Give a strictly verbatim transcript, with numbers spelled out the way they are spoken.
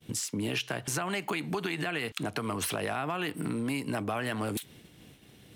smještaj. Za one koji budu i dalje na tome ustrajavali, mi nabavljamo